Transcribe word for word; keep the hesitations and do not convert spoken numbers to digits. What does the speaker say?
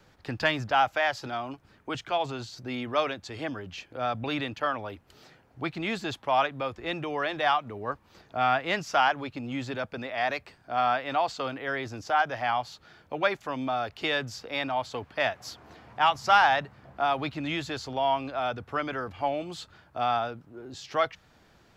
contains difascinone, which causes the rodent to hemorrhage, uh, bleed internally. We can use this product both indoor and outdoor. Uh, inside, we can use it up in the attic uh, and also in areas inside the house, away from uh, kids and also pets. Outside, uh, we can use this along uh, the perimeter of homes, uh, structures.